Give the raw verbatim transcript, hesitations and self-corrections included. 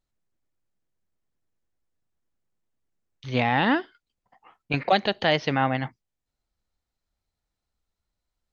¿Ya? ¿En cuánto está ese más o menos?